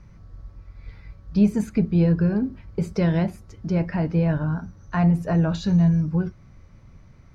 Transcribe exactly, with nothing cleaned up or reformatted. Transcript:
Dieses Gebirge ist der Rest der Caldera, eines erloschenen Vulkans.